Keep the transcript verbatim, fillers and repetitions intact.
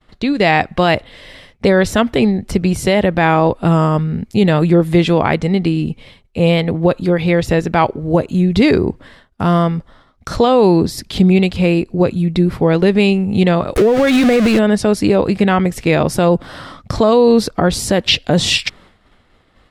do that. But there is something to be said about, um, you know, your visual identity and what your hair says about what you do. Um, clothes communicate what you do for a living, you know, or where you may be on a socioeconomic scale. So clothes are such a str-